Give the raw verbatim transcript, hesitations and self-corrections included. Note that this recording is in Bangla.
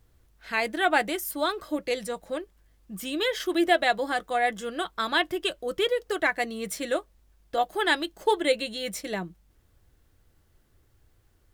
হায়দ্রাবাদে সোয়্যাঙ্ক হোটেল যখন জিমের সুবিধা ব্যবহার করার জন্য আমার থেকে অতিরিক্ত টাকা নিয়েছিল, তখন আমি খুব রেগে গিয়েছিলাম।